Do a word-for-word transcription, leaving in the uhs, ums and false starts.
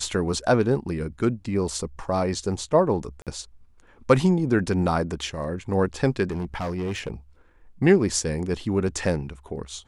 Baxter was evidently a good deal surprised and startled at this, but he neither denied the charge nor attempted any palliation, merely saying that he would attend, of course.